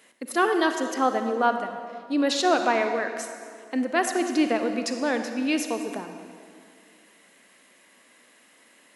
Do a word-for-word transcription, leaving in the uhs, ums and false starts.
It's not enough to tell them you love them. You must show it by your works. And the best way to do that would be to learn to be useful to them.